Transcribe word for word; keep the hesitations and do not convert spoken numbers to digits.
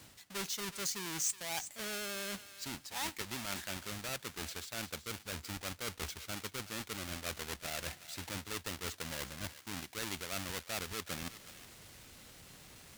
del centro-sinistra. E... Sì, c'è eh? anche, lì manca anche un dato che il sessanta per, dal cinquantotto al sessanta per cento non è andato a votare, si completa in questo modo, no? Quindi quelli che vanno a votare votano in